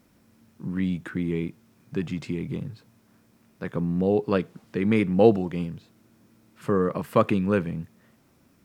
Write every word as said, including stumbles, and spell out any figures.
recreate the G T A games. Like a mo like they made mobile games for a fucking living,